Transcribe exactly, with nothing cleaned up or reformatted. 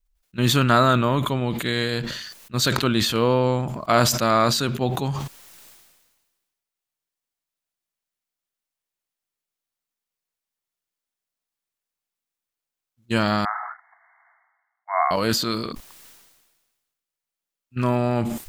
no hizo nada, ¿no? Como que no se actualizó hasta hace poco. Ya, wow, eso no,